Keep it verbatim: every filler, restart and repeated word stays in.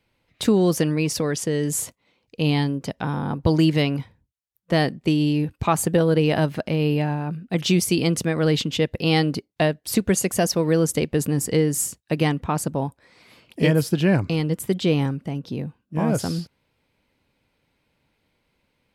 tools and resources, and uh, believing that the possibility of a uh, a juicy, intimate relationship and a super successful real estate business is, again, possible. And it's, it's the jam. And it's the jam. Thank you. Yes. Awesome.